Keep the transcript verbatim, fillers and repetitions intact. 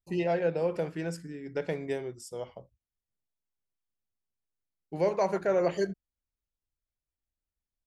في ايوه، ده هو كان في ناس كتير، ده كان جامد الصراحه. وبرضه على فكره انا بحب.